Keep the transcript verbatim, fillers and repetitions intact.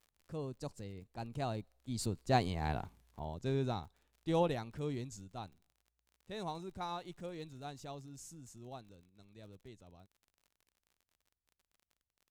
靠足侪干巧的技术才赢的啦。哦，这是啥？丢两颗原子弹，天皇是看到一颗原子弹消失四十万人，能量的八十万。